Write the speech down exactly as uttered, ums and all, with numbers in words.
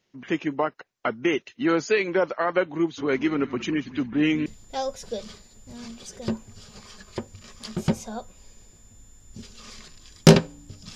take you back a bit. You're saying that other groups were given opportunity to bring... That looks good. I'm just going to mix this up.